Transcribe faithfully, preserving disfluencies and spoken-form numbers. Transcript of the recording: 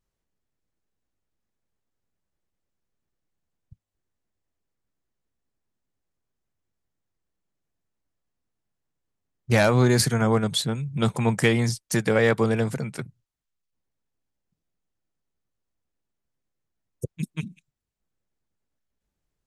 Ya podría ser una buena opción. No es como que alguien se te vaya a poner enfrente.